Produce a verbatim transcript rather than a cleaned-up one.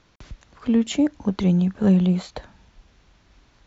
включи утренний плейлист